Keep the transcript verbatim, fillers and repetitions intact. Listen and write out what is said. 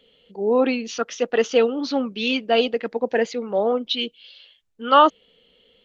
Gore, só que se aparecer um zumbi, daí daqui a pouco aparece um monte. Nossa,